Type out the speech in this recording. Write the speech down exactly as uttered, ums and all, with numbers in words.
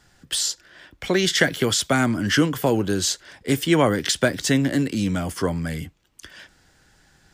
Please check your spam and junk folders if you are expecting an email from me.